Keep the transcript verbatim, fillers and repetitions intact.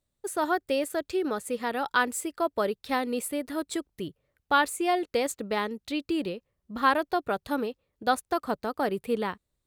ଶହ ତେଷଠି ମସିହାର ଆଂଶିକ ପରୀକ୍ଷା ନିଷେଧ ଚୁକ୍ତି ପାର୍ସିଆଲ ଟେଷ୍ଟ ବ୍ୟାନ୍ ଟ୍ରିଟିରେ ଭାରତ ପ୍ରଥମେ ଦସ୍ତଖତ କରିଥିଲା ।